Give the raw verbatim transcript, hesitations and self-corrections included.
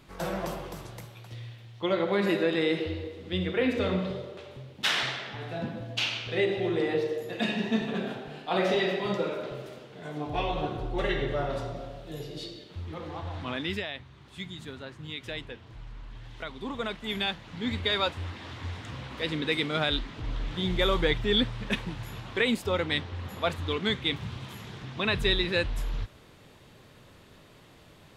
kuule, aga poisid, oli vinge brainstorm. Red Bulli eest. Aleksei sponsor. Ma palun, et korgi pärast ja siis Jorma. Ma olen ise sügise osas nii excited. Praegu turg on aktiivne, müügid käivad. Käisime, tegime ühel vingel objektil brainstormi. Varsti tuleb müüki. Mõned sellised